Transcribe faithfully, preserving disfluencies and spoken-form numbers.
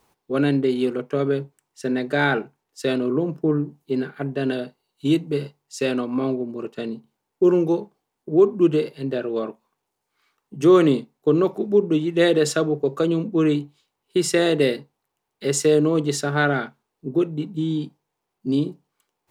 wonande yelotoɓe Senegal seno lumpol ina addana yiɗɓe seno mangu Mauritani ɓurgo woɗɗude e nder worgo. Joni ko nokku ɓurɗo yiɗede sabu ko kañum ɓuri hisede e senoji Sahara goɗɗi ɗi ni